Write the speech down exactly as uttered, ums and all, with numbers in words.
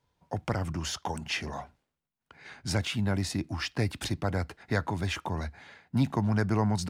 opravdu skončilo. Začínali si už teď připadat jako ve škole. Nikomu nebylo moc